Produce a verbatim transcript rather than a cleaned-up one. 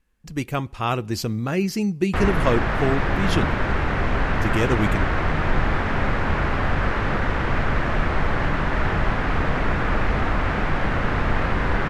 to become part of this amazing beacon of hope called Vision. Together we can